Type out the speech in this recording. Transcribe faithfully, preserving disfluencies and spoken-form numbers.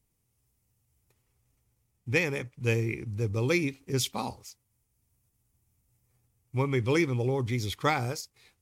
then it, the, the belief is false. When we believe in the Lord Jesus Christ,